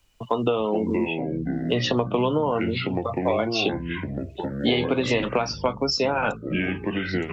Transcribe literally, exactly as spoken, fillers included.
fandangos, a gente chama pelo nome, chama pacote. Pelo nome, pacote. E aí, por exemplo, lá se falar com você, ah, e aí, por exemplo,